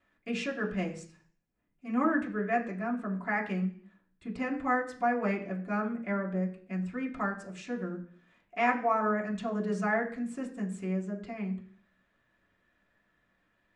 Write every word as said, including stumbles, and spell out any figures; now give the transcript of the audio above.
A sugar paste. In order to prevent the gum from cracking, to ten parts by weight of gum arabic and three parts of sugar, add water until the desired consistency is obtained.